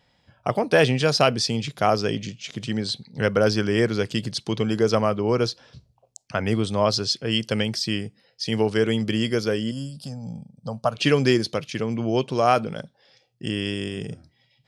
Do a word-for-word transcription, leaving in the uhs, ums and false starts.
Acontece, a gente já sabe, sim, de casos aí de, de times é, brasileiros aqui que disputam ligas amadoras, amigos nossos aí também que se, se envolveram em brigas aí que não partiram deles, partiram do outro lado, né? E,